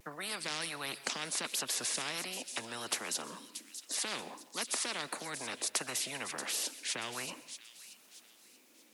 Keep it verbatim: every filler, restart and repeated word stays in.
Reevaluate concepts of society and militarism. So, let's set our coordinates to this universe, shall we?